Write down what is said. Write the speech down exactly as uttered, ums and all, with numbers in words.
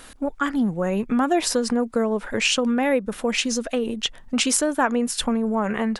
Well, anyway, Mother says no girl of hers she'll marry before she's of age, and she says that means twenty-one, and